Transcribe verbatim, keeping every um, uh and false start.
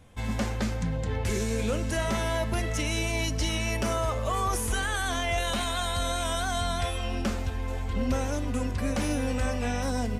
Gelontar benci jino oh sayang, mandung kenangan